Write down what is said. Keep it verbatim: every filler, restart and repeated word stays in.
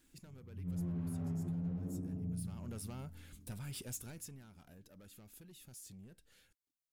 Ich nochmal überlegt, was mein lustigstes Karnevalserlebnis war. Und das war, da war ich erst dreizehn Jahre alt, aber ich war völlig fasziniert,